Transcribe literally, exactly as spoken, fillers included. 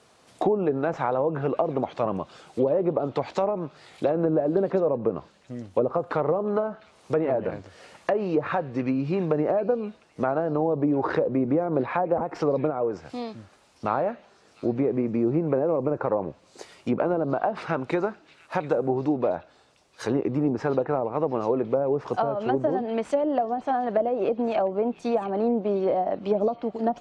كل الناس على وجه الارض محترمه ويجب ان تحترم، لان اللي قال لنا كده ربنا، ولقد كرمنا بني ادم. اي حد بيهين بني ادم معناه ان هو بيخ... بيعمل حاجه عكس اللي ربنا عاوزها معايا، وبيهين بني ادم ربنا كرمه. يبقى انا لما افهم كده هبدا بهدوء بقى. خليني اديني مثال بقى كده على الغضب وانا هقول لك بقى وفق الثلاث شروط. اه مثلا مثال، لو مثلا انا بلاقي ابني او بنتي عمالين بي... بيغلطوا نفس